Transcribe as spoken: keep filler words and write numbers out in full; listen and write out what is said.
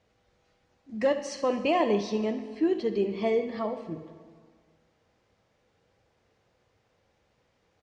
Götz von Berlichingen führte den hellen Haufen.